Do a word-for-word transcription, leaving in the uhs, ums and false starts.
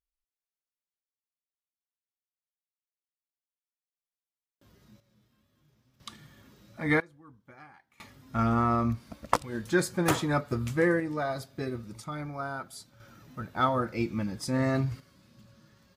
Hi guys, we're back. Um, we're just finishing up the very last bit of the time lapse. We're an hour and eight minutes in.